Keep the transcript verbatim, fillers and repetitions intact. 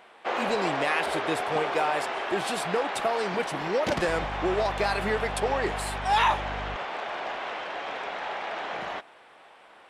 Evenly matched at this point, guys. There's just no telling which one of them will walk out of here victorious. Ah!